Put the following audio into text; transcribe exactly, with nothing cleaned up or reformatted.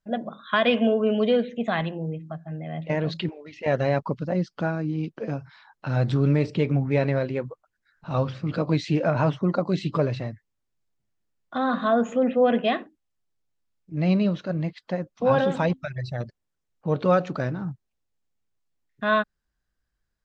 मतलब हर एक मूवी, मुझे उसकी सारी मूवीज पसंद है वैसे यार तो। उसकी मूवी से याद आया, आपको पता है इसका ये अ, अ, जून में इसकी एक मूवी आने वाली है। हाउसफुल का कोई सी, हाउसफुल का कोई सीक्वल है शायद। हाँ, हाउसफुल फोर क्या? नहीं नहीं, उसका नेक्स्ट है, फोर। हाउसफुल फाइव आ रहा है शायद। फोर तो आ चुका है ना। हाँ,